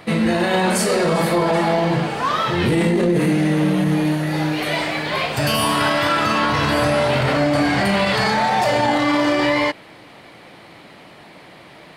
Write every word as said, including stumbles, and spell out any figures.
in that cell phone, yeah.